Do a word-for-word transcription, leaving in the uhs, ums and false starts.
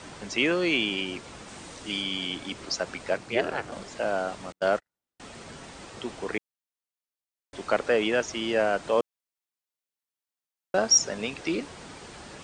vencido y, y, y pues a picar piedra, ¿no? O sea, mandar tu currículum, tu carta de vida así a todos en LinkedIn